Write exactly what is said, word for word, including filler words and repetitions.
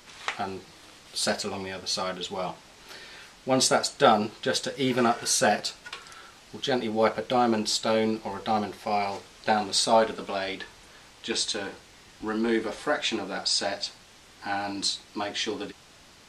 and set along the other side as well. Once that's done, just to even up the set, we'll gently wipe a diamond stone or a diamond file down the side of the blade just to remove a fraction of that set and make sure that